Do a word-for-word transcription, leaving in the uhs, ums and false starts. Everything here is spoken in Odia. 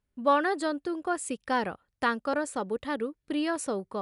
ବଣଜନ୍ତୁଙ୍କ ଶିକାର ତାଙ୍କର ସବୁଠାରୁ ପ୍ରିୟ ସଉକ ।